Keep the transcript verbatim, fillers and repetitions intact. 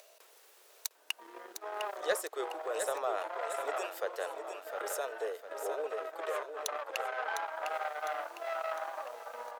Yase kwe kubwa sama midin fatan midin farusande wawune kuda